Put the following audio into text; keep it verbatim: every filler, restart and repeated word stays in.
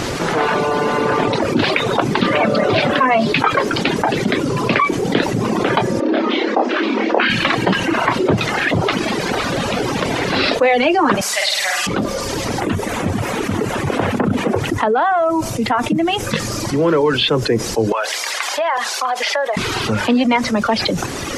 Hi. Where are they going? Hello? You talking to me? You want to order something or what? Yeah, I'll have a soda. Uh. And you didn't answer my question.